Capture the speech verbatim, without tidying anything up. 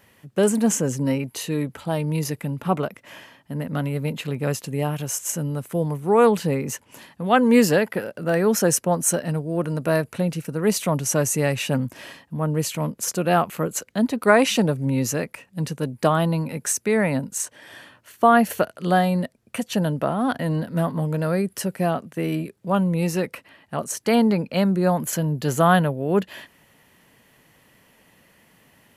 Businesses need to play music in public, and that money eventually goes to the artists in the form of royalties. And One Music, they also sponsor an award in the Bay of Plenty for the Restaurant Association. And one restaurant stood out for its integration of music into the dining experience. Fife Lane Kitchen and Bar in Mount Maunganui took out the One Music Outstanding Ambience and Design Award.